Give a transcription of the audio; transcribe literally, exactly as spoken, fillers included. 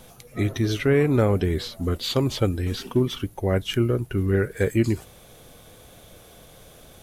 It is rare nowadays, but some Sundays schools require children to wear a uniform.